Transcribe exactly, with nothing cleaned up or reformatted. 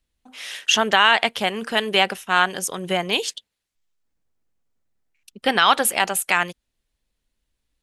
schon da erkennen können, wer gefahren ist und wer nicht. Genau, dass er das gar nicht